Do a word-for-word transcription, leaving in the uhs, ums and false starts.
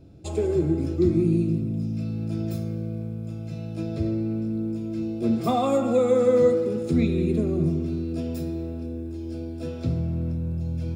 Sturdy breed. When hard work and freedom